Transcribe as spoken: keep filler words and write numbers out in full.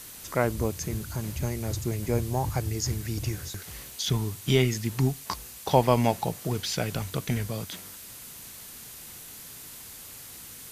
subscribe button and join us to enjoy more amazing videos. So here is the book cover mockup website I'm talking about.